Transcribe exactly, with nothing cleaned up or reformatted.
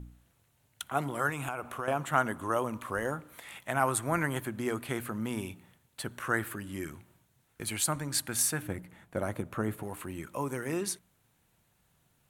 I'm learning how to pray. I'm trying to grow in prayer. And I was wondering if it'd be okay for me to pray for you. Is there something specific that I could pray for for you? Oh, there is?